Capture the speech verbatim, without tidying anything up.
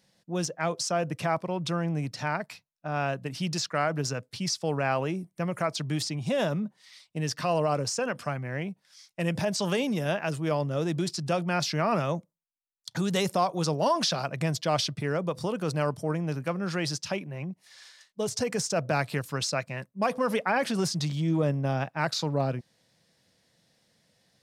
was outside the Capitol during the attack uh, that he described as a peaceful rally. Democrats are boosting him in his Colorado Senate primary. And in Pennsylvania, as we all know, they boosted Doug Mastriano, who they thought was a long shot against Josh Shapiro, but Politico is now reporting that the governor's race is tightening. Let's take a step back here for a second. Mike Murphy, I actually listened to you and uh, Axelrod